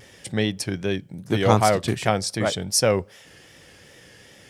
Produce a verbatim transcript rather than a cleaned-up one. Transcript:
made to the, the, the Ohio Constitution. Constitution. Right. So